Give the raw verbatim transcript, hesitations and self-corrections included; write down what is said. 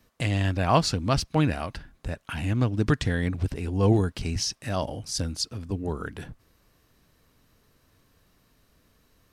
And I also must point out that I am a libertarian with a lowercase l sense of the word.